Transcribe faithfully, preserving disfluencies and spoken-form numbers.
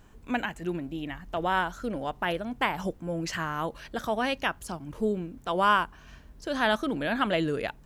มันอาจจะดูเหมือนดีนะแต่ว่าคือหนูว่าไปตั้งแต่หกโมงเช้าแล้วเขาก็ให้กลับสองทุ่มแต่ว่าสุดท้ายแล้วคือหนูไม่ต้องทำอะไรเลยอะ